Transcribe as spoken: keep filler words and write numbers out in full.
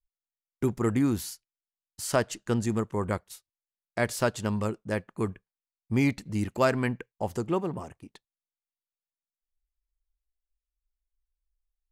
to produce such consumer products at such number that could meet the requirement of the global market.